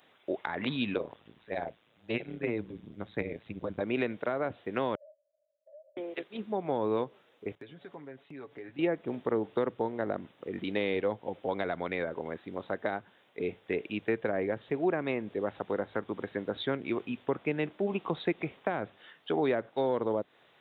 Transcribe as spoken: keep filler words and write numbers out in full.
al hilo, o sea, vende, no sé, cincuenta mil entradas en hora. Del mismo modo, este, yo estoy convencido que el día que un productor ponga la, el dinero, o ponga la moneda, como decimos acá, este, y te traiga, seguramente vas a poder hacer tu presentación, y, y porque en el público sé que estás. Yo voy a Córdoba,